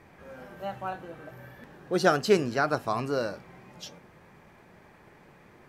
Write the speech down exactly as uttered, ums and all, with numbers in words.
我想借你家的房子